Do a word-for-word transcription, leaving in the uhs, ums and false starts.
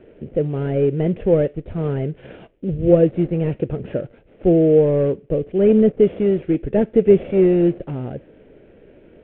so my mentor at the time, was using acupuncture for both lameness issues, reproductive issues, uh,